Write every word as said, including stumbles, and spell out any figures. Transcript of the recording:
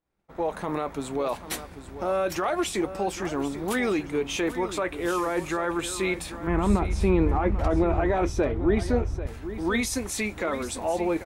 well coming up as well. Uh, driver's seat upholstery is in really good shape. Looks like air ride driver's seat. Man, I'm not seeing. I I, I gotta say, recent recent seat covers all the way.